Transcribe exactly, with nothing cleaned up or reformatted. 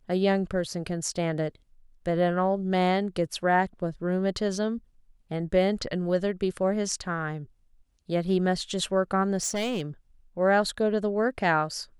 A young person can stand it, but an old man gets racked with rheumatism and bent and withered before his time. Yet he must just work on the same, or else go to the workhouse.